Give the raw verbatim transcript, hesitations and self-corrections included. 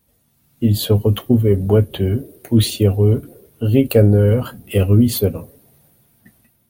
Il se retrouvait boiteux, poussiéreux, ricaneur et ruisselant.